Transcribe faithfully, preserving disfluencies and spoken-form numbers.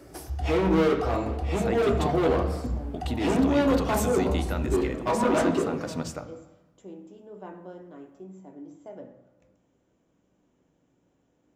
変更感、最近ちょっと起きレースということが続いていたんですけれども、久々に参加しました。